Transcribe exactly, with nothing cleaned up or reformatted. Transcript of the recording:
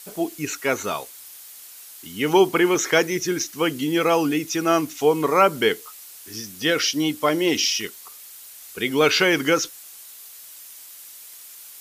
и сказал: «Его превосходительство генерал-лейтенант фон Раббек, здешний помещик, приглашает госп...